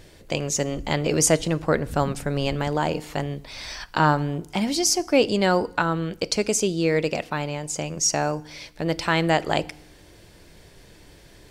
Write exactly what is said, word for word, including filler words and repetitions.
things, and, and it was such an important film for me in my life, and um, and it was just so great. You know, um, it took us a year to get financing, so from the time that like